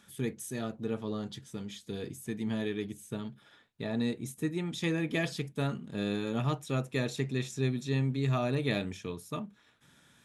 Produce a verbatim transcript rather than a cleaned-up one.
Sürekli seyahatlere falan çıksam, işte istediğim her yere gitsem. Yani istediğim şeyleri gerçekten e, rahat rahat gerçekleştirebileceğim bir hale gelmiş olsam.